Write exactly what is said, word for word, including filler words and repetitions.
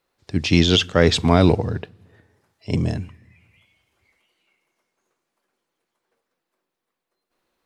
Through Jesus Christ my Lord. Amen.